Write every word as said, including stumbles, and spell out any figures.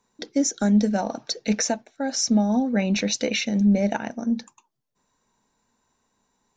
The island is undeveloped, except for a small ranger station mid-island.